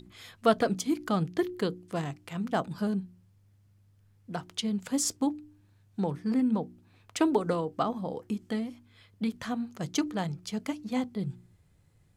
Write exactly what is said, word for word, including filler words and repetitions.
và thậm chí còn tích cực và cảm động hơn. Đọc trên Facebook, một linh mục trong bộ đồ bảo hộ y tế đi thăm và chúc lành cho các gia đình.